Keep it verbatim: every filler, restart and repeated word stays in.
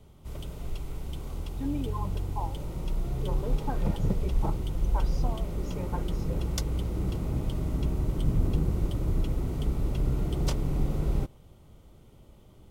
deux millions de francs le reconnait à cette époque par son de ses ravisseurs.